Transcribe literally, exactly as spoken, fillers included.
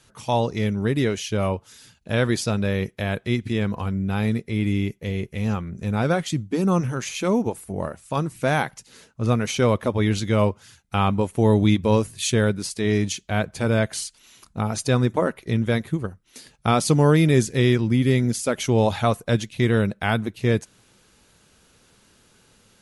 call-in radio show every Sunday at eight p.m. on nine eighty A M. And I've actually been on her show before. Fun fact, I was on her show a couple years ago um, before we both shared the stage at TEDx uh, Stanley Park in Vancouver. Uh, so Maureen is a leading sexual health educator and advocate.